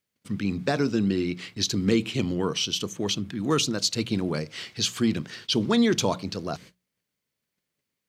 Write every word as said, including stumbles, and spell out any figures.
from being better than me is to make him worse, is to force him to be worse, and that's taking away his freedom. So when you're talking to left